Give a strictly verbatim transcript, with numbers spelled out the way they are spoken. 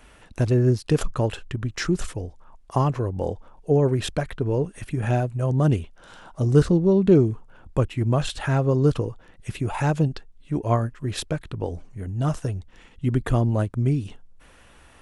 that it is difficult to be truthful, honorable, or respectable if you have no money. A little will do, but you must have a little. If you haven't, you aren't respectable. You're nothing. You become like me.